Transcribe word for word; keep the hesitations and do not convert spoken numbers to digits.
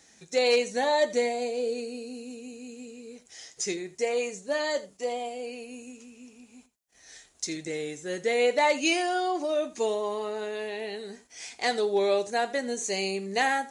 Today's the day. Today's the day. Today's the day that you were born. And the world's not been the same, not